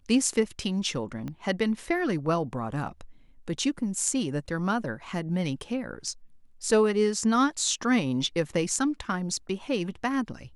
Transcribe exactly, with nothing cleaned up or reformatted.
These fifteen children had been fairly well brought up, but you can see that their mother had many cares, so it is not strange if they sometimes behaved badly.